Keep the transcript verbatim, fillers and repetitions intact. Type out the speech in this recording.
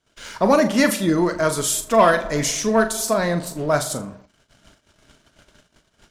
I want to give you, as a start, a short science lesson.